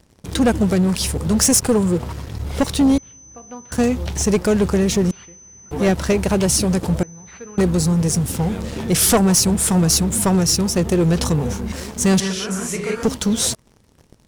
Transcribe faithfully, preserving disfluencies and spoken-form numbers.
tout l'accompagnement qu'il faut. Donc c'est ce que l'on veut. Porte unique, porte d'entrée, c'est l'école, le collège, le lycée. Et après, gradation d'accompagnement selon les besoins des enfants. Et formation, formation, formation, ça a été le maître mot. C'est un chemin pour tous.